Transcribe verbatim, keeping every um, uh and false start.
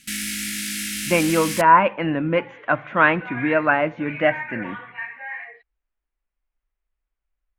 then you'll die in the midst of trying to realize your destiny.